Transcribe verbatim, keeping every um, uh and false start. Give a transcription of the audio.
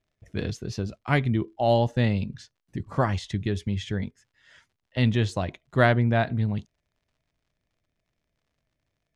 this that says, I can do all things through Christ who gives me strength. And just like grabbing that and being like,